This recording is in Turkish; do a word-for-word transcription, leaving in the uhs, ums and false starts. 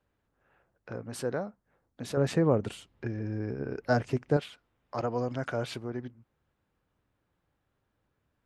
E, mesela mesela şey vardır. E, erkekler arabalarına karşı böyle bir